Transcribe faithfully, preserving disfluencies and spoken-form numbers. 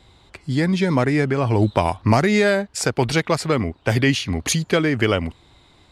Jenže Marie byla hloupá. Marie se podřekla svému tehdejšímu příteli Vilému